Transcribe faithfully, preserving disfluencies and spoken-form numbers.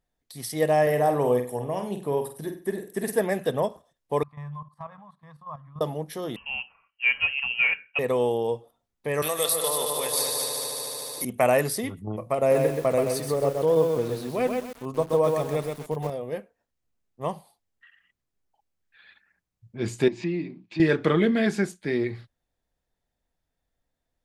quisiera era lo económico, tri- tri- tristemente, ¿no? Porque no, sabemos que eso ayuda mucho, y, pero, pero no lo es todo, pues. Y para él sí, Ujú. para él, para él sí lo era todo, pues decir, bueno, pues no te voy a cambiar tu forma de ver, ¿no? Este, sí, sí, el problema es este,